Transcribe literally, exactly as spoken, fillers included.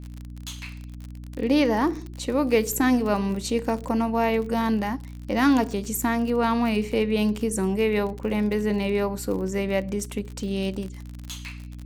Lira kibuga ekisangibwa mu bukiikakkono bwa Uganda era nga kye kisangibwamu ebifo eby'enkizo ng'ebyobukulembeze n'ebyobusuubuzi ebya disitulikiti y'e Lira.